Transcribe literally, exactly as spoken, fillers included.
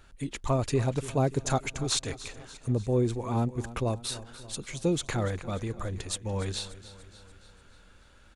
Each party had a flag attached to a stick, and the boys were armed with clubs, such as those carried by the apprentice boys.